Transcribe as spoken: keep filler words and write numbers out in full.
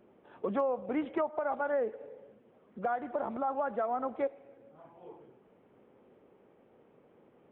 जो ब्रिज के ऊपर हमारे गाड़ी पर हमला हुआ जवानों के,